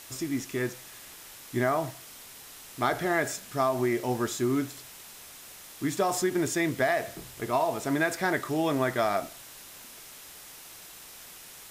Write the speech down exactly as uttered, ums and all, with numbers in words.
See these kids, you know, my parents probably oversoothed. We used to all sleep in the same bed, like all of us. I mean, that's kind of cool and like a